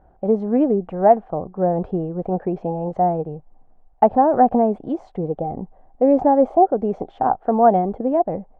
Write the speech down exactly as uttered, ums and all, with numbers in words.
"It is really dreadful," groaned he, with increasing anxiety. "I cannot recognize East Street again. There is not a single decent shop from one end to the other.